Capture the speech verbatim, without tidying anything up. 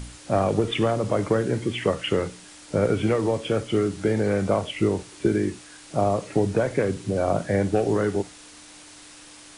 Uh, we're surrounded by great infrastructure. Uh, as you know, Rochester has been an industrial city uh, for decades now, and what we're able